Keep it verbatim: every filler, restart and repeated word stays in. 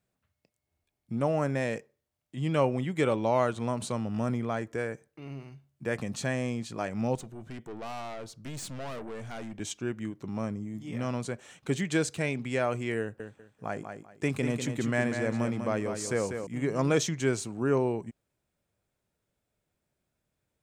knowing that, you know, when you get a large lump sum of money like that, mm-hmm. that can change like multiple people's lives. Be smart with how you distribute the money. You, yeah. you know what I'm saying? Because you just can't be out here like, like thinking, thinking that you that can you manage, manage that money, that money by, by yourself. yourself. You, unless you just real.